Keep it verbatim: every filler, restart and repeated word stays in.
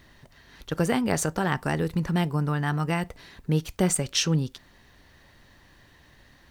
Csak az Engels a találka előtt, mintha meggondolná magát, még tesz egy sunyi